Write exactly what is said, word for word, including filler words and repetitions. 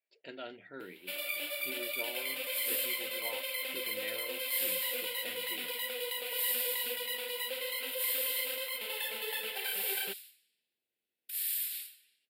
and unhurried, he resolved that he would walk through the narrow streets of Tangier.